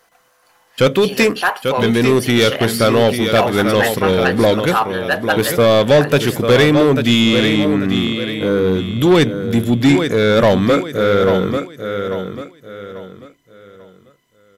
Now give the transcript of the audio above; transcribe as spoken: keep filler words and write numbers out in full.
Ciao a tutti, benvenuti a questa nuova puntata del nostro blog. Questa volta ci occuperemo di, di eh, due D V D eh, ROM, eh, ROM, eh, ROM.